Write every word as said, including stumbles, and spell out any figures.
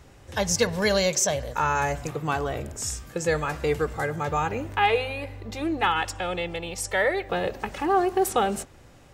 I just get really excited. I think of my legs, because they're my favorite part of my body. I do not own a mini skirt, but I kind of like this one.